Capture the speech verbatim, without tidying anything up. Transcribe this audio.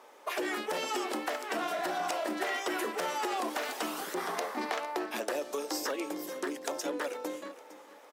هلا بالصيف والكم سمر